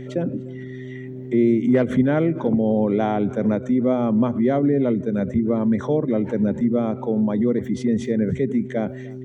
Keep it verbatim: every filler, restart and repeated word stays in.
Y, y al final, como la alternativa más viable, la alternativa mejor, la alternativa con mayor eficiencia energética